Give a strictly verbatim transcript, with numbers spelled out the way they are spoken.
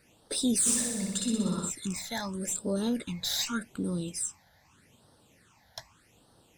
Peace and fell with loud and sharp noise.